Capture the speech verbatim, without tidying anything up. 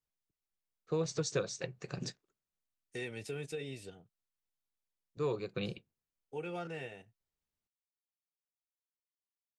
投資としてはしたいって感じ。えーめちゃめちゃいいじゃん。どう逆に。俺はね、